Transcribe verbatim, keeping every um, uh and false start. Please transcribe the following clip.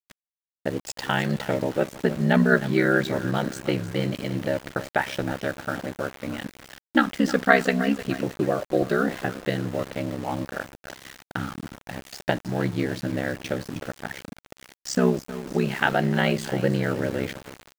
But it's time total. That's the number of years or months they've been in the profession that they're currently working in. Not too surprisingly, people who are older have been working longer, um, have spent more years in their chosen profession. So we have a nice linear relation,